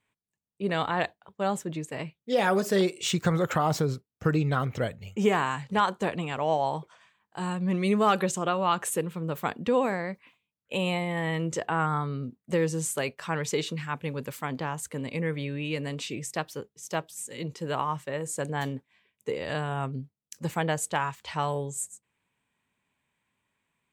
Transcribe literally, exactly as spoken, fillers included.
you know, I what else would you say? Yeah, I would say she comes across as pretty non-threatening. Yeah, not threatening at all. Um, and meanwhile, Griselda walks in from the front door, and um, there's this like conversation happening with the front desk and the interviewee, and then she steps steps into the office, and then the um, the front desk staff tells